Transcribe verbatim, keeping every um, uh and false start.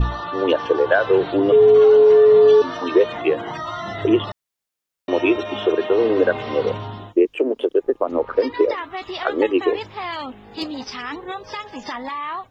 muy acelerado, uno muy bestia. Y es morir y sobre todo un gran miedo. De hecho, muchas veces van a urgencias al médico.